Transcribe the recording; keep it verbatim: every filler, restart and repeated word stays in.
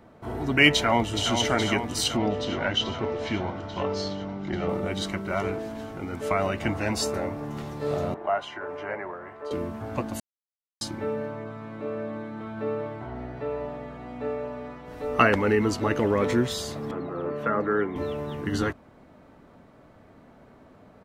Well, the main challenge was just trying to get the school to actually put the fuel on the bus. You know, and I just kept at it, and then finally convinced them uh, last year in January to put the. Hi, my name is Michael Rogers. I'm the founder and executive.